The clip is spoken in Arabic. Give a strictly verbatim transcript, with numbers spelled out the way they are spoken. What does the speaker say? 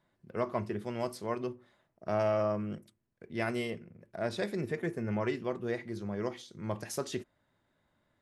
رقم تليفون واتس برضه. آم، يعني أنا شايف ان فكرة ان مريض برضه يحجز وما يروحش ما بتحصلش.